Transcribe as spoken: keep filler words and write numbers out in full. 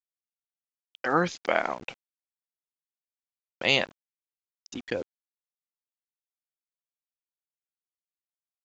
Earthbound. Man. Deep cut.